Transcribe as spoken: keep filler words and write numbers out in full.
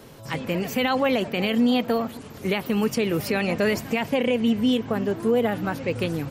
Al tener, ser abuela y tener nietos le hace mucha ilusión y entonces te hace revivir cuando tú eras más pequeño.